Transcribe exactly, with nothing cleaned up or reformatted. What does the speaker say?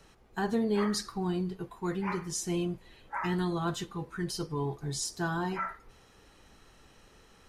Other names coined according to the same analogical principle are Stye,